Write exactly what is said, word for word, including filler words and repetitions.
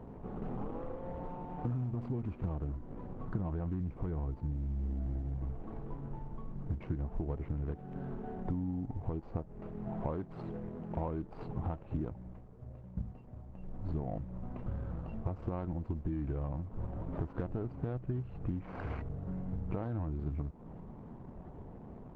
Das wollte ich gerade. Genau, wir haben wenig Feuerholz. Ein schöner Vorrat, schnell weg. Du Holz hack. Holz, Holz, hack hier. So. Was sagen unsere Bilder? Das Gatter ist fertig. Die Steinhäuser sind schon